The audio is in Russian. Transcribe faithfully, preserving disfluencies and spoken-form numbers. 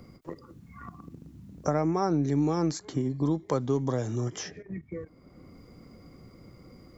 роман лиманский и группа добрая ночь